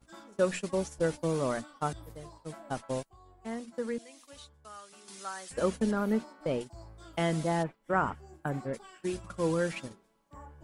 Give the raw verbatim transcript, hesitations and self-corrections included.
sociable circle or a confidential couple, and the relinquished volume lies open on its face and as drops under extreme coercion.